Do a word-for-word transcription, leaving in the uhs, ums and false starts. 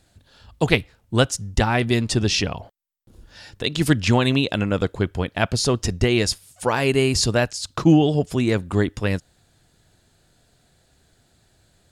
Okay, let's dive into the show. Thank you for joining me on another Quick Point episode. Today is Friday, so that's cool. Hopefully you have great plans.